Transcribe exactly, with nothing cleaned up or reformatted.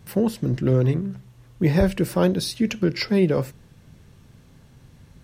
reinforcement learning, we have to find a suitable trade-off